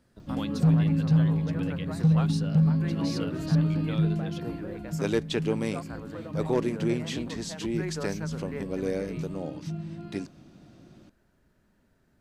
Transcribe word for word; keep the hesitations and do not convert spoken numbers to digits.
points within the tunnel where they get closer to the surface. And you know that there's a... The Lepcha domain, according to ancient history, extends from Himalaya in the north till